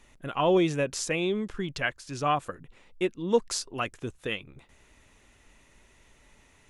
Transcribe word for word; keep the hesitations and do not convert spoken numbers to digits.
And always that same pretext is offered. It looks like the thing.